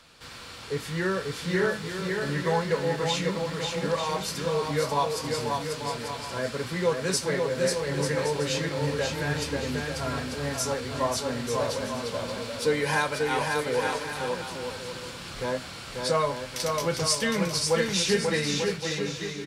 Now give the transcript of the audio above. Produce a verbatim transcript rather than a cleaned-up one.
If you're if you're if you're, and you're going to overshoot, your obstacle, you have obstacles. Right? But if we go this way with this way, and we're going to overshoot and hit that fence, that and slightly cross when you go that way. So you have an out for it. Okay. So so with the students, what it should be.